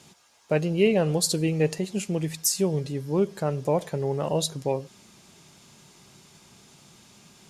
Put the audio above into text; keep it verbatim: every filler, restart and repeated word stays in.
Bei den Jägern musste wegen der technischen Modifizierung die Vulcan-Bordkanone ausgebaut werden.